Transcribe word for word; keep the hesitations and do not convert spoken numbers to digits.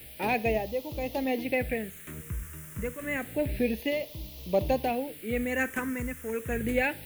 आ गया। देखो कैसा मैजिक है फ्रेंड्स। देखो मैं आपको फिर से बताता हूँ, ये मेरा थंब मैंने फोल्ड कर दिया।